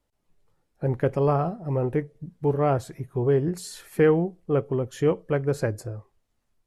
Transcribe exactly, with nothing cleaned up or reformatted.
En català, amb Enric Borràs i Cubells féu la col·lecció Plec de setze.